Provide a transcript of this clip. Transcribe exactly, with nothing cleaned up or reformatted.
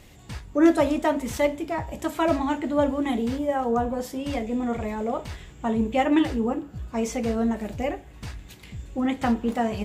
Una toallita antiséptica. Esto fue a lo mejor que tuve alguna herida o algo así y alguien me lo regaló para limpiármela y bueno, ahí se quedó en la cartera. Una estampita de